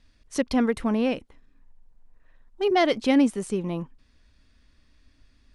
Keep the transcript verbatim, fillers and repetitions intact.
September twenty-eighth. We met at Jenny's this evening.